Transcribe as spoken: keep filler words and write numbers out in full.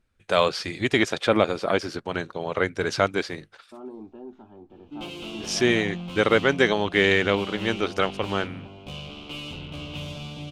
Invitados, sí. Viste que esas charlas a veces se ponen como re interesantes y Son intensas e interesantes, sí, es verdad. sí, de repente como que el aburrimiento se transforma en